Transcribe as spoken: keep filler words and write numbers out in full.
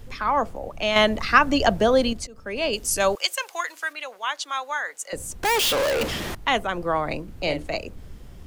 powerful and have the ability to create. So it's important for me to watch my words, especially as I'm growing in faith.